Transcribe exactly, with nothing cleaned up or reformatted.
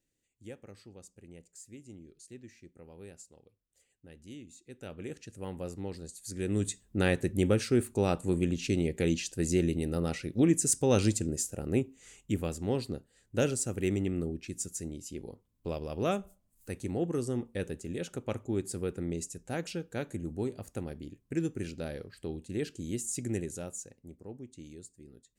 Я прошу вас принять к сведению следующие правовые основы. Надеюсь, это облегчит вам возможность взглянуть на этот небольшой вклад в увеличение количества зелени на нашей улице с положительной стороны и, возможно, даже со временем научиться ценить его. Бла-бла-бла. Таким образом, эта тележка паркуется в этом месте так же, как и любой автомобиль. Предупреждаю, что у тележки есть сигнализация, не пробуйте ее сдвинуть.